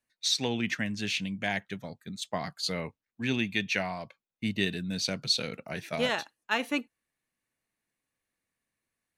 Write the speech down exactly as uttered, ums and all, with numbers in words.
slowly transitioning back to Vulcan Spock. So really good job he did in this episode, I thought. Yeah, I think